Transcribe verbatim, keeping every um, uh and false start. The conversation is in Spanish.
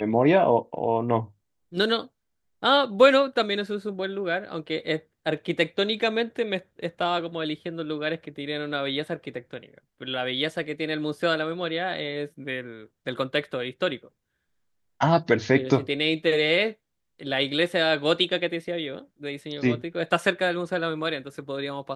memoria o, o no? No, no. Ah, bueno, también eso es un buen lugar, aunque es- arquitectónicamente me estaba como eligiendo lugares que tienen una belleza arquitectónica. Pero la belleza que tiene el Museo de la Memoria es del, del contexto histórico. Ah, Pero si perfecto. tiene interés, la iglesia gótica que te decía yo, de diseño Sí. gótico, está cerca del Museo de la Memoria, entonces podríamos